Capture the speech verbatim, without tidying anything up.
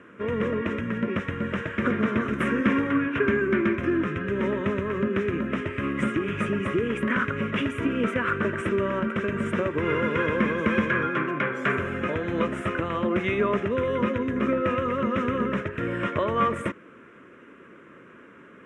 Ах, как сладко с тобой. Он ласкал ее долго, ласкал.